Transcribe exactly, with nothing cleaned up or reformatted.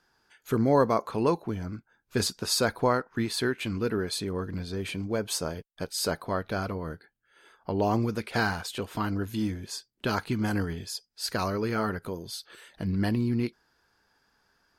For more about Colloquium, visit the Sequart Research and Literacy Organization website at sequart dot org. Along with the cast, you'll find reviews, documentaries, scholarly articles, and many unique